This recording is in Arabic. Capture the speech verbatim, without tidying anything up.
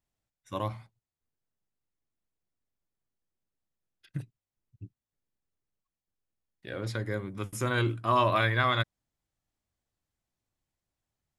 صراحة. يا باشا جامد، بس انا ال- اه اي نعم انا.